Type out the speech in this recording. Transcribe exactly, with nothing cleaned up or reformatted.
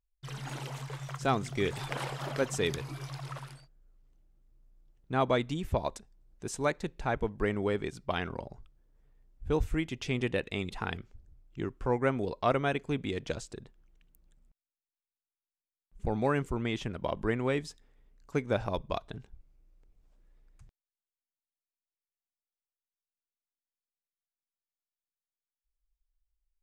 Sounds good. Let's save it. Now by default, the selected type of brainwave is binaural. Feel free to change it at any time. Your program will automatically be adjusted. For more information about brainwaves, click the Help button.